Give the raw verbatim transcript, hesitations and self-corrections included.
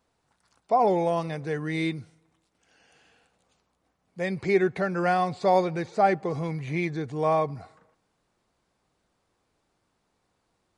Follow along as they read. Then Peter turned around, saw the disciple whom Jesus loved,